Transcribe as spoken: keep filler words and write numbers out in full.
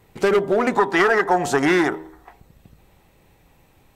El Ministerio Público tiene que conseguir